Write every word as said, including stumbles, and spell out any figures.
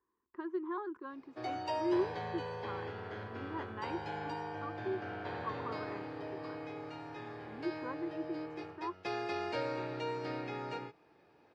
Cousin Helen's going to stay three weeks this time. Is that nice, Miss Elsie? Oh, Clover answered the question. Are you sure that you think it's